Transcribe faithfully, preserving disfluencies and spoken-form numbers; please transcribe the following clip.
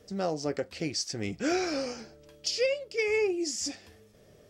Smells like a case to me. Jinkies!